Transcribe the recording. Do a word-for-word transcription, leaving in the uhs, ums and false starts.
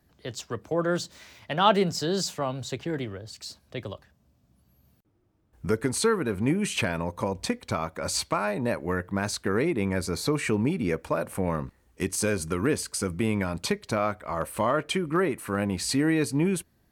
its reporters and audiences from security risks. Take a look. The conservative news channel called TikTok a spy network masquerading as a social media platform. It says the risks of being on TikTok are far too great for any serious news